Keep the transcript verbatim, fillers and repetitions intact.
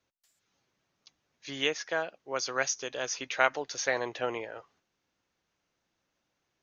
Viesca was arrested as he traveled to San Antonio.